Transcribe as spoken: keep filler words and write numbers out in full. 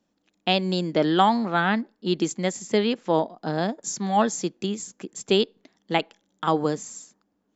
and in the long run it is necessary for a small city state like ours